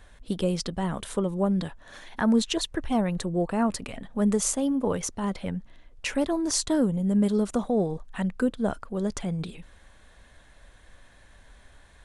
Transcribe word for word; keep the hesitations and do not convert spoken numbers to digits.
He gazed about, full of wonder, and was just preparing to walk out again when the same voice bade him, "Tread on the stone in the middle of the hall, and good luck will attend you."